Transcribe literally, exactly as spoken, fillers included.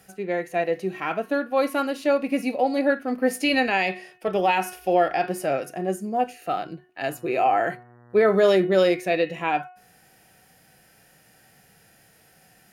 must be very excited to have a third voice on the show because you've only heard from Christine and I for the last four episodes. And as much fun as we are, we are really, really excited to have